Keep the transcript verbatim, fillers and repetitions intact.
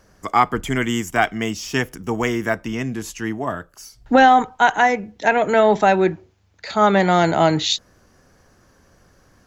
opportunities that may shift the way that the industry works? Well, I I, I don't know if I would comment on on. Sh-